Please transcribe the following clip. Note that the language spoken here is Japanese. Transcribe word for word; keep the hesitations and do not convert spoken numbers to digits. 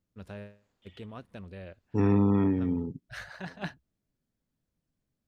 な体験もあったので、うーなんん。